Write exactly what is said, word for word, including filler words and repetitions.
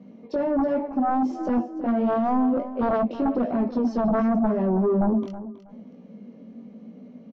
Kazakh Safayev est le club de hockey sur glace de la ville.